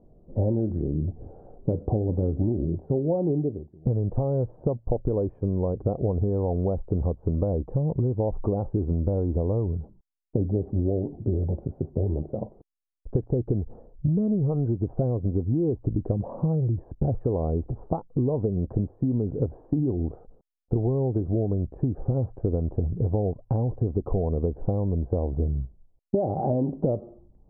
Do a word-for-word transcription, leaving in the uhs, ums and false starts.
energy that polar bears need. So one individual, an entire subpopulation like that one here on western Hudson Bay, can't live off grasses and berries alone. They just won't be able to sustain themselves. They've taken many hundreds of thousands of years to become highly specialized, fat-loving consumers of seals. The world is warming too fast for them to evolve out of the corner they've found themselves in. Yeah, and the